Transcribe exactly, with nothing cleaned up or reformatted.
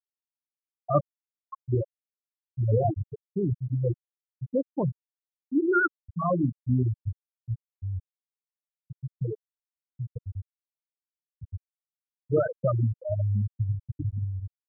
At this point, even how we feel. Right,